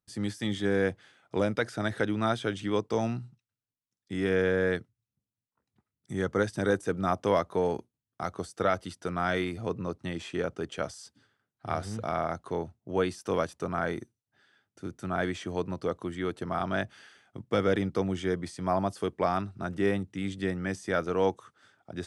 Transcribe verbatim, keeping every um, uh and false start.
si myslím, že len tak sa nechať unášať životom je, je presne recept na to, ako, ako strátiť to najhodnotnejšie, a to je čas. A, mm-hmm. a ako wastovať to naj, tú, tú najvyššiu hodnotu, ako v živote máme. Verím tomu, že by si mal mať svoj plán na deň, týždeň, mesiac, rok, a kde